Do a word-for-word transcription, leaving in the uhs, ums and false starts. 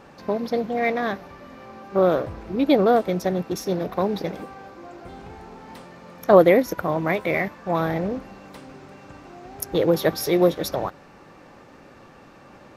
Combs in here or not. But you can look and tell me if you see no combs in it. Oh, there's the comb right there. One. Yeah, it was just it was just the one.